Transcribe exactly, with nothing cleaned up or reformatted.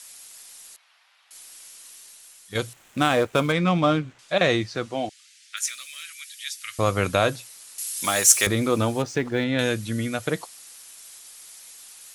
Eu, não, eu também não manjo. É, isso é bom. Assim, eu não manjo muito disso, pra falar a verdade. Mas, querendo ou não, você ganha de mim na frequência.